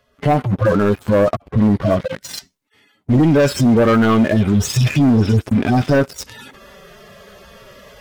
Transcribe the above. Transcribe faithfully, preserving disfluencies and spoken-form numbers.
talking partners for our upcoming projects. We invest in what are known as recession-resistant assets,